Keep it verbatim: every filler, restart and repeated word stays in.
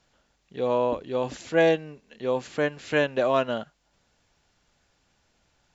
your your friend your friend friend that one ah